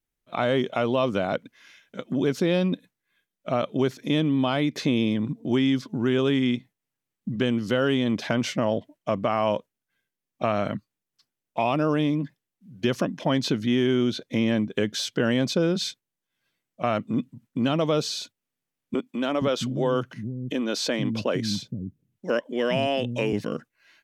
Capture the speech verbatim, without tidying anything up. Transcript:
I, I love that. Within uh, within my team, we've really been very intentional about uh, honoring different points of views and experiences. Uh, n- none of us, n- none of us work in the same place. We're we're all over.